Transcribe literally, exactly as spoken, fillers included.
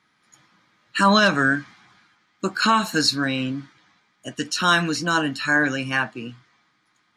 However, Bakaffa's reign at the time was not entirely happy.